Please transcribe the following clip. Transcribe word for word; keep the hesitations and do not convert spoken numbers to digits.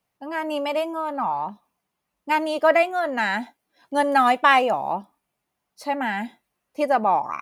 แล้วงานนี้ไม่ได้เงินเหรอ? งานนี้ก็ได้เงินนะ เงินน้อยไปเหรอ? ใช่ไหม? ที่จะบอกอะ